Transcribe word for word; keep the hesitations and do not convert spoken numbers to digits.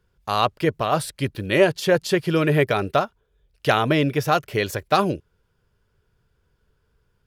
آپ کے پاس کتنے اچھے اچھے کھلونے ہیں کانتا۔ کیا میں ان کے ساتھ کھیل سکتا ہوں؟